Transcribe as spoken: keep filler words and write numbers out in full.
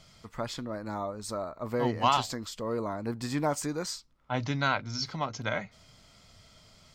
depression right now is a, a very oh, wow. interesting storyline. Did you not see this? I did not. Does this come out today?